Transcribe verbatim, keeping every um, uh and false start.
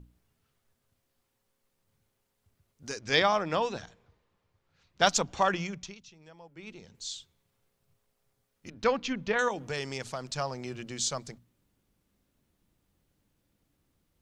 They ought to know that. That's a part of you teaching them obedience. Don't you dare obey me if I'm telling you to do something.